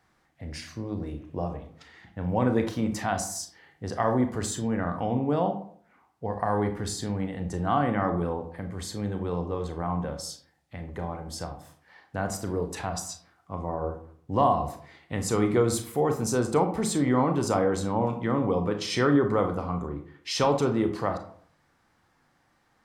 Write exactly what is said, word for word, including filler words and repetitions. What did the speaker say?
and truly loving. And one of the key tests is, are we pursuing our own will, or are we pursuing and denying our will and pursuing the will of those around us and God himself? That's the real test of our love. And so he goes forth and says, don't pursue your own desires and your own, your own will, but share your bread with the hungry, shelter the oppressed,